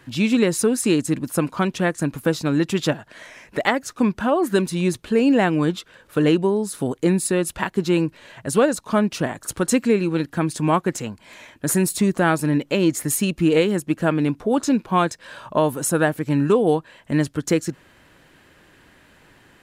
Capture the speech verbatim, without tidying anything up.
usually associated with some contracts and professional literature. The Act compels them to use plain language for labels, for inserts, packaging, as well as contracts, particularly when it comes to marketing. Now, since two thousand eight, the C P A has become an important part of South African law and has protected